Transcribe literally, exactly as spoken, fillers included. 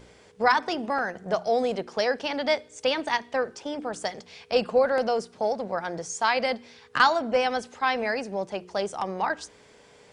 Bradley Byrne, the only declared candidate, stands at thirteen percent. A quarter of those polled were undecided. Alabama's primaries will take place on March